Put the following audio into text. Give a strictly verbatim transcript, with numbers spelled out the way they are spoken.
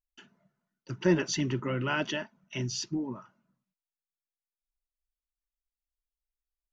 The planet seemed to grow larger and smaller.